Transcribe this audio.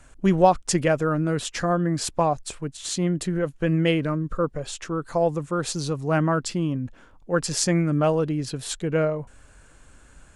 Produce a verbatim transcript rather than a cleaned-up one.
We walked together in those charming spots which seemed to have been made on purpose to recall the verses of Lamartine or to sing the melodies of Scudo.